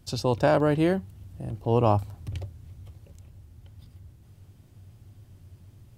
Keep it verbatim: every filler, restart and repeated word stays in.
It's this little tab right here, and pull it off.